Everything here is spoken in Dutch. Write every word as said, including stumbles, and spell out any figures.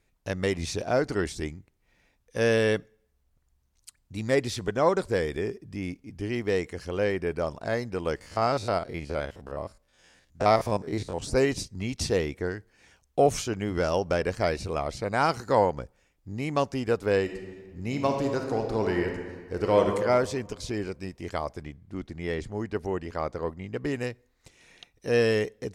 en medische uitrusting. Uh, die medische benodigdheden, die drie weken geleden dan eindelijk Gaza in zijn gebracht, daarvan is nog steeds niet zeker of ze nu wel bij de gijzelaars zijn aangekomen. Niemand die dat weet, niemand die dat controleert. Het Rode Kruis interesseert het niet, die gaat er niet, doet er niet eens moeite voor, die gaat er ook niet naar binnen. Uh, het